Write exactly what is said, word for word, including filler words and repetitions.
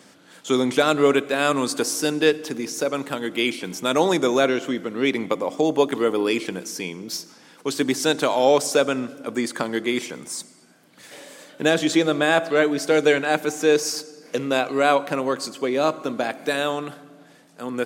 So then John wrote it down and was to send it to these seven congregations. Not only the letters we've been reading, but the whole book of Revelation, it seems, was to be sent to all seven of these congregations. And as you see in the map, right, we started there in Ephesus, and that route kind of works its way up, then back down. And on the